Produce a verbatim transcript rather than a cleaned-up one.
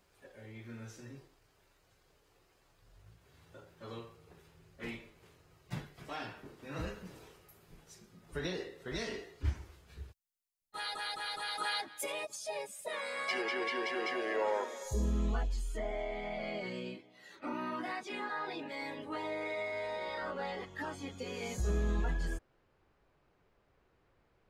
Are you even listening? Hello? Are you? Fine. You know what? Forget it. Forget it. What did she say? What you say? Oh, that you only meant well, well, cause you did. What you say?